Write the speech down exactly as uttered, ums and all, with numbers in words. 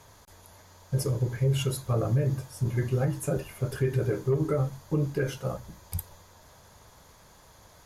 Als Europäisches Parlament sind wir gleichzeitig Vertreter der Bürger und der Staaten.